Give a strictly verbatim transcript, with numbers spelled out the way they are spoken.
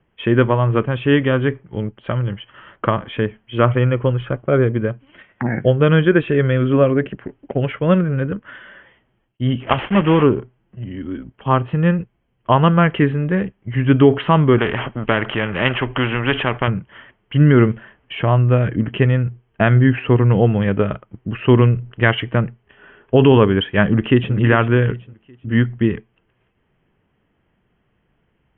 Şeyde falan zaten şeye gelecek. Onu sen mi demiş? Ka şey Jahreyn'le konuşacaklar ya bir de. Evet. Ondan önce de şey mevzulardaki konuşmalarını dinledim. Aslında doğru. Partinin ana merkezinde yüzde doksan böyle belki yani en çok gözümüze çarpan, bilmiyorum şu anda ülkenin en büyük sorunu o mu ya da bu sorun gerçekten o da olabilir. Yani ülke için ileride büyük bir